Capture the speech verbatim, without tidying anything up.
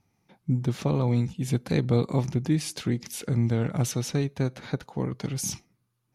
The following is a table of the districts and their associated headquarters.